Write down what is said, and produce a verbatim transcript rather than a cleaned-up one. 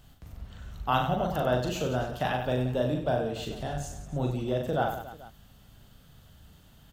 آنها متوجه شدند که اولین دلیل برای شکست مدیریت رفتار